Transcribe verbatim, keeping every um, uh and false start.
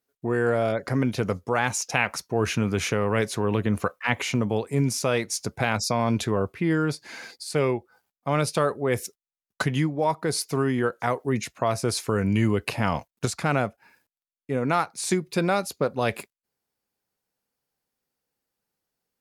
We're uh, coming to the brass tacks portion of the show, right? So we're looking for actionable insights to pass on to our peers. So I want to start with, could you walk us through your outreach process for a new account? Just kind of, you know, not soup to nuts, but like